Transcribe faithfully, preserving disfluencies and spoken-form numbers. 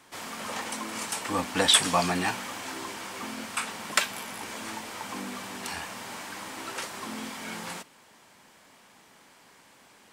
dua belas umpamanya.